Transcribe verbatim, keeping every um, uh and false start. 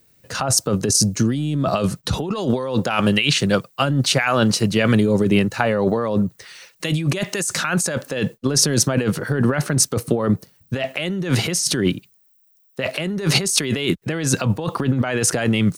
cusp of this dream of total world domination, of unchallenged hegemony over the entire world, that you get this concept that listeners might have heard referenced before, the end of history. The end of history. They, there is a book written by this guy named